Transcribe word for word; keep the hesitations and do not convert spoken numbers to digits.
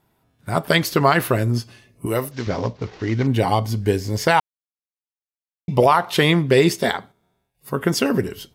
Not thanks to my friends who have developed the Freedom Jobs Business app, a blockchain-based app for conservatives.